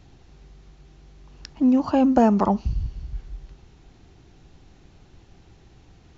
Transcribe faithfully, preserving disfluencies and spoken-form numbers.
нюхай бэбру